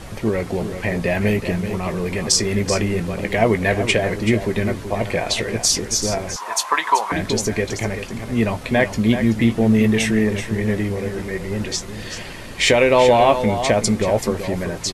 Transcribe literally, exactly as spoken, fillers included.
through a global pandemic, and we're not really getting to see anybody. And like, I would never chat with you if we didn't have a podcast, right? It's it's uh, it's pretty cool, man. Just to get to kind of, you know, connect, meet new people in the industry, in the community, whatever it may be, and just shut it all off and chat some golf for a few minutes.